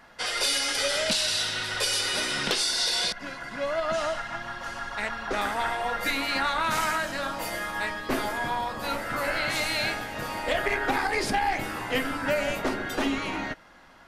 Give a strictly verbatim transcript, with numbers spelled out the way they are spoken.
And all the honor and all the praise. Everybody say, it makes me